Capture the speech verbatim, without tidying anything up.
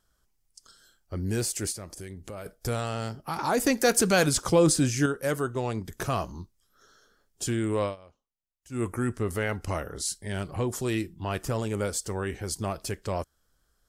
a mist or something, but uh, I, I think that's about as close as you're ever going to come to uh, to a group of vampires. And hopefully my telling of that story has not ticked off